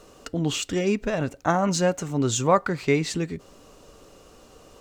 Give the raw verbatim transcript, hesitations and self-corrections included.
Het onderstrepen en het aanzetten van de zwakke geestelijke